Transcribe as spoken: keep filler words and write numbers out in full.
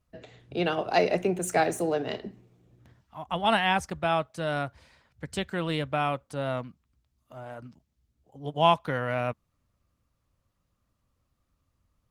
You know, I, I think the sky's the limit. I, I want to ask about, uh, particularly about um, uh, Walker. Uh,